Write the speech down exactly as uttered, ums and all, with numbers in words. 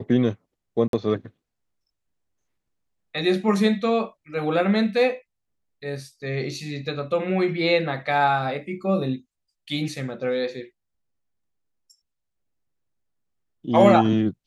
opina? ¿Cuánto se deja? El diez por ciento regularmente, este, y si te trató muy bien acá épico, del quince me atrevería a decir. Ahora, Y